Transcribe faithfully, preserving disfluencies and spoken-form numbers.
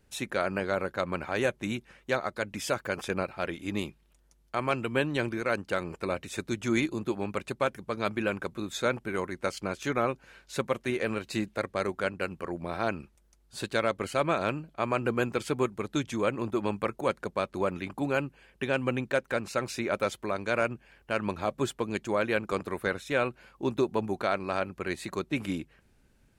jika negara menhayati yang akan disahkan Senat hari ini. Amandemen yang dirancang telah disetujui untuk mempercepat pengambilan keputusan prioritas nasional seperti energi terbarukan dan perumahan. Secara bersamaan, amandemen tersebut bertujuan untuk memperkuat kepatuhan lingkungan dengan meningkatkan sanksi atas pelanggaran dan menghapus pengecualian kontroversial untuk pembukaan lahan berisiko tinggi.